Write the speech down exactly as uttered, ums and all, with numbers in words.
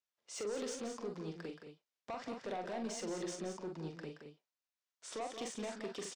Село лесной клубникой. Пахнет пирогами село лесной клубникой. Сладкий с мягкой кислотой.